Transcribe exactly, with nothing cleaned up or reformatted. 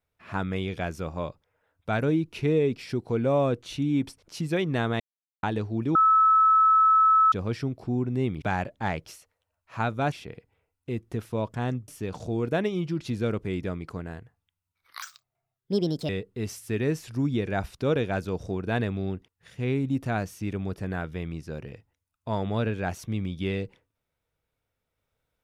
همه غذاها. برای کیک، شکلات، چیپس، چیزای نمکی، الهوله و جاهاشون کور نمی. برعکس هوشه اتفاقاً خوردن اینجور چیزا رو پیدا میکنن. میبینی که استرس روی رفتار غذا خوردنمون خیلی تأثیر متنوع میذاره. آمار رسمی میگه